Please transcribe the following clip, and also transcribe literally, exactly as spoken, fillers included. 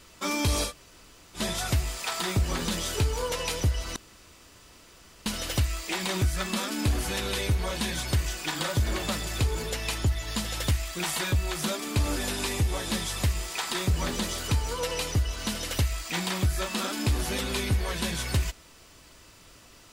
E nos amamos em linguagens que nós trovamos. Fazemos amor em linguagens, linguagens. E nos amamos em linguagens.